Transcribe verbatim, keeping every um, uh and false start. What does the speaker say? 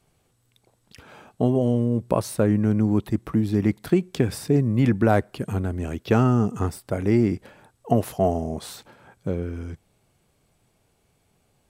On passe à une nouveauté plus électrique, c'est Neil Black, un Américain installé en France. Euh,